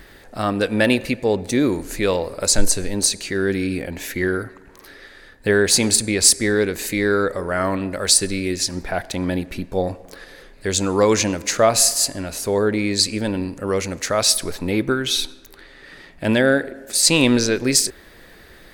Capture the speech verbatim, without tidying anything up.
um, that many people do feel a sense of insecurity and fear. There seems to be a spirit of fear around our cities impacting many people. There's an erosion of trust in authorities, even an erosion of trust with neighbors. And there seems, at least